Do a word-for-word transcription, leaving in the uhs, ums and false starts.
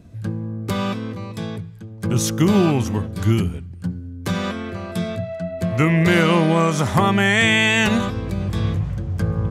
The schools were good. The mill was humming.